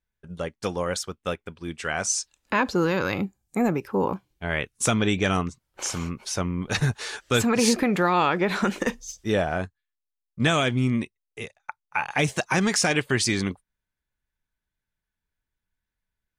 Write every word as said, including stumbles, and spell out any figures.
like Dolores with like the blue dress? Absolutely. I think that'd be cool. All right. Somebody get on some, some, somebody who can draw, get on this. Yeah. No, I mean, I, I th- I'm excited for season